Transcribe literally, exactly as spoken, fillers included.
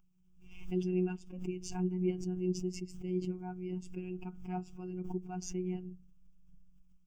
Els animals petits han de viatjar dins de cistells o gàbies, però en cap cas poden ocupar seient.